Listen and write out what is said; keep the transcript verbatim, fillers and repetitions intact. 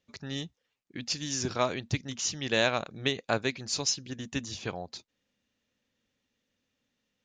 Hockney utilisera une technique similaire, mais avec une sensibilité différente.